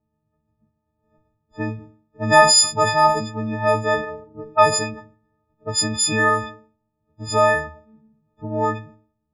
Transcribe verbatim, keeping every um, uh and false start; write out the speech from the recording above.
And that's what happens when you have that, I think, a sincere desire toward